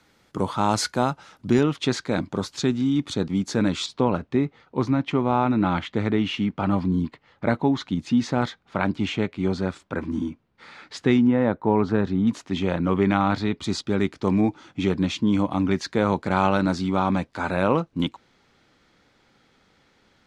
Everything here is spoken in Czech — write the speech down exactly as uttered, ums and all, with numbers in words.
Procházka byl v českém prostředí před více než sto lety označován náš tehdejší panovník, rakouský císař František Josef I. Stejně jako lze říct, že novináři přispěli k tomu, že dnešního anglického krále nazýváme Karel, nikoliv